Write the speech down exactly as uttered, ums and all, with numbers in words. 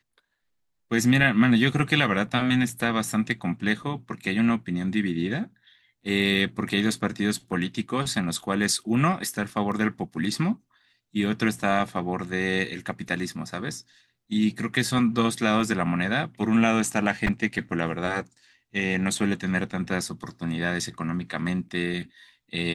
Pues mira, hermano, yo creo que la verdad también está bastante complejo porque hay una opinión dividida, eh, porque hay dos partidos políticos en los cuales uno está a favor del populismo y otro está a favor del capitalismo, ¿sabes? Y creo que son dos lados de la moneda. Por un lado está la gente que, pues la verdad, eh, no suele tener tantas oportunidades económicamente,